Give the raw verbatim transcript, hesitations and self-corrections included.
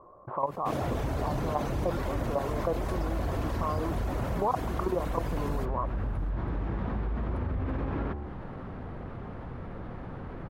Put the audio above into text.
Fold up and uh, essentially I'm going to define what degree of opening we want.